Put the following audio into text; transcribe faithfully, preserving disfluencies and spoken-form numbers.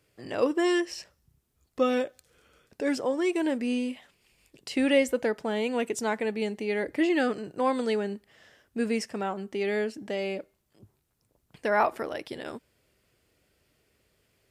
know this, but there's only gonna be two days that they're playing. Like, it's not gonna be in theater, because, you know, normally when movies come out in theaters, they they're out for, like, you know,